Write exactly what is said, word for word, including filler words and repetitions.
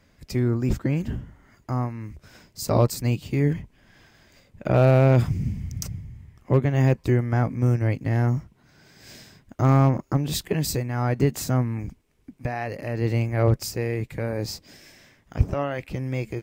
to leaf green. Um, solid snake here. Uh, we're gonna head through Mount Moon right now. Um, I'm just gonna say now I did some bad editing, I would say, because I thought I can make a